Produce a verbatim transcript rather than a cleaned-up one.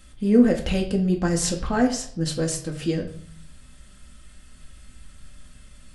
You have taken me by surprise with Westerfield.